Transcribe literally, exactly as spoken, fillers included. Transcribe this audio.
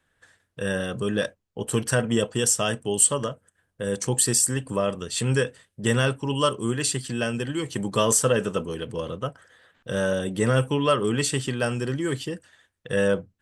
e, böyle otoriter bir yapıya sahip olsa da e, çok seslilik vardı. Şimdi genel kurullar öyle şekillendiriliyor ki, bu Galatasaray'da da böyle bu arada. E, genel kurullar öyle şekillendiriliyor ki